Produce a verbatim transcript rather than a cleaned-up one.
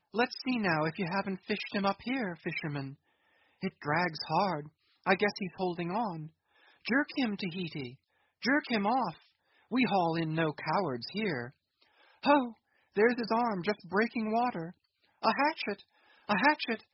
Let's see now if you haven't fished him up here, fisherman. It drags hard. I guess he's holding on. Jerk him, Tahiti. Jerk him off. We haul in no cowards here. Ho! There's his arm just breaking water. A hatchet! A hatchet!